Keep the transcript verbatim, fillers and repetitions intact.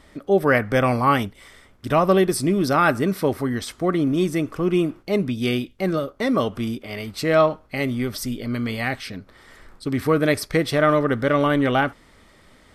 over at BetOnline. Get all the latest news, odds, info for your sporting needs, including N B A, M L B, N H L, and U F C M M A action. So before the next pitch, head on over to BetOnline your laptop.